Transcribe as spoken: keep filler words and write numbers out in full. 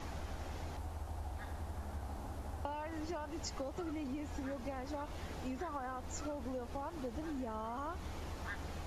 Şu an hiç çikolata bile yiyesim yok yani, şu an insan hayatı sorguluyor falan dedim ya.